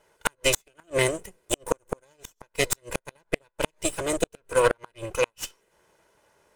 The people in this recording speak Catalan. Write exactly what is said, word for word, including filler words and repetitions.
Addicionalment, incorporar els paquets en català per a pràcticament tot el programari inclòs.